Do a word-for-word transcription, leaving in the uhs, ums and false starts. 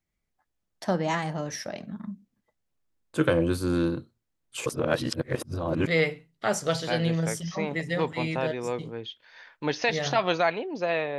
特别爱喝水吗？就感觉就是说实在开始之后就 É, pá, se gostas de Olha, animação, por Shaq, sim, vou exemplo, e apontar e logo adoras- vejo. Mas se és que yeah. gostavas de animes, é.